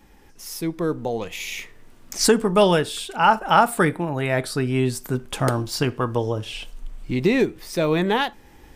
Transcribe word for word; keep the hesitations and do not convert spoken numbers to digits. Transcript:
Super bullish. Super bullish. I, I frequently actually use the term super bullish. You do. So in that